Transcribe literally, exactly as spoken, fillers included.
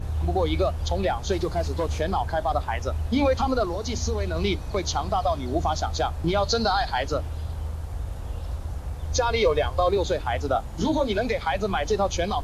不过一个从两岁就开始做全脑开发的孩子，因为他们的逻辑思维能力会强大到你无法想象。你要真的爱孩子，家里有两到六岁孩子的，如果你能给孩子买这套全脑